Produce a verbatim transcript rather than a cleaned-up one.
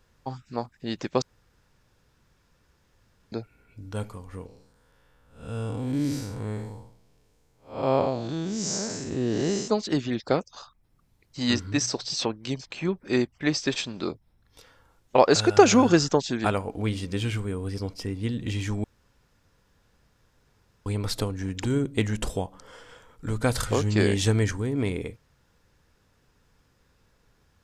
Non, non, il était pas deux. D'accord, je vois. Euh, Resident Evil quatre, qui était Mhm. sorti sur GameCube et PlayStation deux. Alors, est-ce que t'as joué au Euh, Resident Evil? Alors, oui, j'ai déjà joué au Resident Evil. J'ai joué au remaster du deux et du trois. Le quatre, je n'y ai Ok. jamais joué, mais